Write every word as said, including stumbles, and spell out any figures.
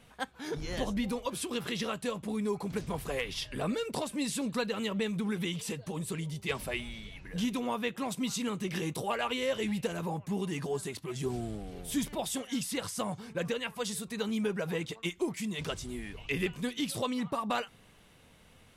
Yes. Porte bidon, option réfrigérateur pour une eau complètement fraîche. La même transmission que la dernière B M W X sept pour une solidité infaillible. Guidon avec lance-missile intégré, trois à l'arrière et huit à l'avant pour des grosses explosions. Suspension X R cent, la dernière fois j'ai sauté d'un immeuble avec et aucune égratignure. Et des pneus X trois mille par balle.